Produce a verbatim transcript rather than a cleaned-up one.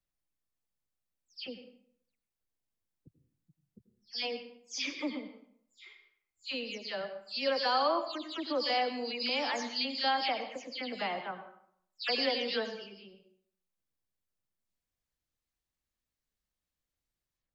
जी। Right. ठीक है, चलो। ये बताओ कुछ-कुछ होता है मूवी में अंजलि का कैरेक्टर किसने निभाया था? बड़ी वाली जो अंजलि थी।